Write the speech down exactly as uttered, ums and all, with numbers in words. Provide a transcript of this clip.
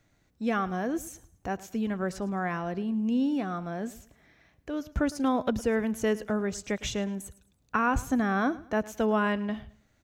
Yamas, that's the universal morality. Niyamas, those personal observances or restrictions. Asana, that's the one